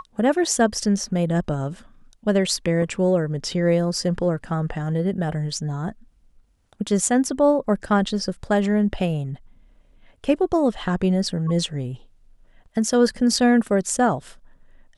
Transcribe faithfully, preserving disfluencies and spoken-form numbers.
Whatever substance made up of, whether spiritual or material, simple or compounded, it matters not, which is sensible or conscious of pleasure and pain, capable of happiness or misery, and so is concerned for itself,